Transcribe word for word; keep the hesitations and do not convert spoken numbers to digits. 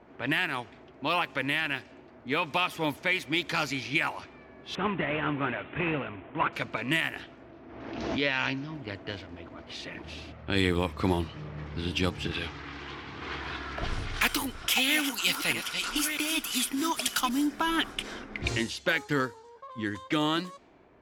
Banana, more like banana. Your boss won't face me cause he's yellow. Someday I'm gonna peel him like a banana. Yeah, I know that doesn't make much sense. Hey, you lot, come on. There's a job to do. I don't care what you think. He's dead. He's not coming back. Inspector, you're gone.